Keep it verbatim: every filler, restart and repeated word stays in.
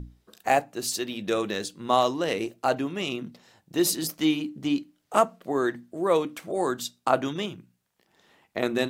at the city known as Ma'ale Adumim. This is the, the upward road towards Adumim. And then